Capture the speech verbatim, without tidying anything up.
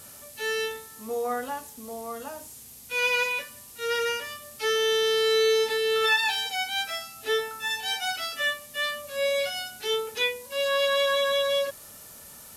more or less, more or less.